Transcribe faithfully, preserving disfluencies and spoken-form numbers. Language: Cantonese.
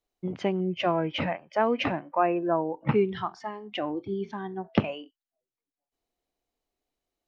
現正在長洲長貴路勸學生早啲返屋企